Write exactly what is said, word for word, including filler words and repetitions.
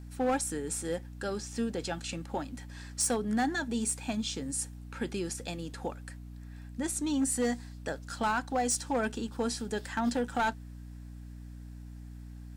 forces go through the junction point, so none of these tensions produce any torque. This means the clockwise torque equals to the counterclockwise